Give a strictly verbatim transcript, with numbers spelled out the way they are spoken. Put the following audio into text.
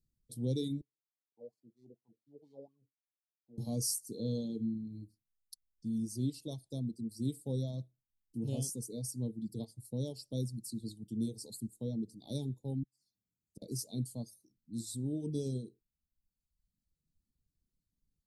Wedding, du hast die Rede von Tyrion, du hast ähm, die Seeschlacht da mit dem Seefeuer, du ja. hast das erste Mal, wo die Drachen Feuer speisen, beziehungsweise wo Daenerys aus dem Feuer mit den Eiern kommt. Da ist einfach so eine